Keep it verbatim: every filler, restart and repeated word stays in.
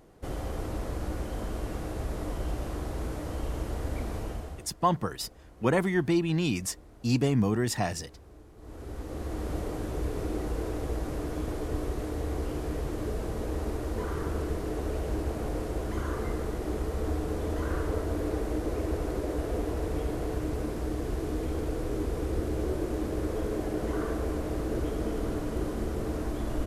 It's bumpers. Whatever your baby needs, eBay Motors has it.